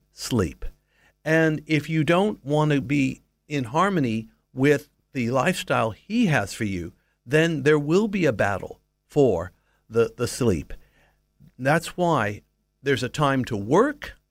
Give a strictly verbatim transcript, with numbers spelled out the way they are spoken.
sleep. And if you don't want to be in harmony with the lifestyle he has for you, then there will be a battle for the, the sleep. That's why there's a time to work